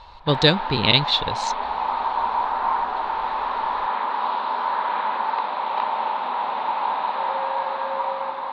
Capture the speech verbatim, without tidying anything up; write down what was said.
Well, don't be anxious.